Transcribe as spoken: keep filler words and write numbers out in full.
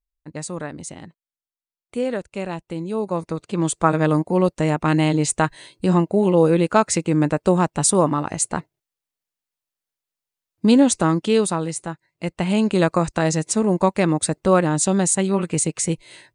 ja suremiseen. Tiedot kerättiin YouGov-tutkimuspalvelun kuluttajapaneelista, johon kuuluu yli kaksikymmentätuhatta suomalaista. Minusta on kiusallista, että henkilökohtaiset surun kokemukset tuodaan somessa julkisiksi,